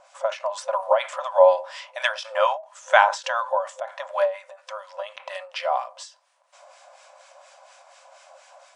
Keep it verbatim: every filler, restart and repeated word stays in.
professionals that are right for the role, and there's no faster or effective way than through LinkedIn Jobs.